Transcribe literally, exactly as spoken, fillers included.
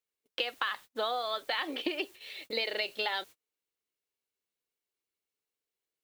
¿qué pasó? O sea, que le reclamé